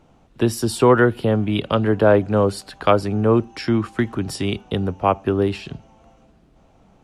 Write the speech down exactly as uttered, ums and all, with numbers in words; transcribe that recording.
This disorder can be underdiagnosed, causing no true frequency in the population.